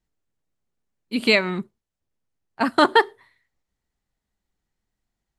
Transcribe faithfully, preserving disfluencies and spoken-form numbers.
You can't.